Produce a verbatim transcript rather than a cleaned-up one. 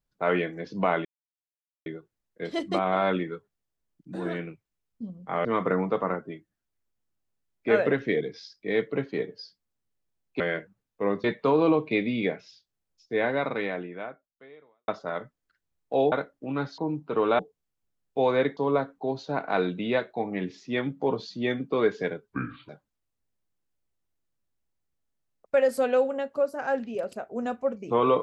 Está bien, es válido. Es válido. Bueno, Mm. ahora una pregunta para ti. A ¿Qué ver. prefieres? ¿Qué prefieres? Que, que todo lo que digas se haga realidad, pero va a pasar, o unas controlar poder sola cosa al día con el cien por ciento de certeza. Pero solo una cosa al día, o sea, una por día. Solo